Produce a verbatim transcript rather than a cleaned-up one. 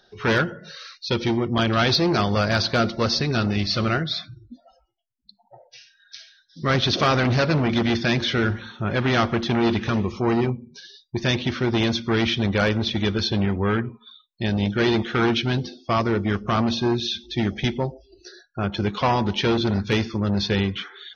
prayer. So if you wouldn't mind rising, I'll uh, ask God's blessing on the seminars. Righteous Father in heaven, we give you thanks for uh, every opportunity to come before you. We thank you for the inspiration and guidance you give us in your word and the great encouragement, Father, of your promises to your people, uh, to the called, the chosen, and faithful in this age.